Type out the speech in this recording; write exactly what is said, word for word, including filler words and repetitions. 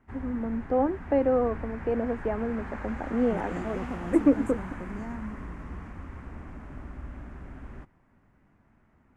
un montón, pero como que nos hacíamos mucha compañía, ¿no?